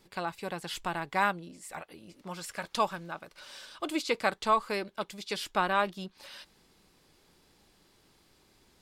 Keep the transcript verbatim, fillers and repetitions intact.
kalafiora ze szparagami, z, może z karczochem nawet. Oczywiście karczochy, oczywiście szparagi.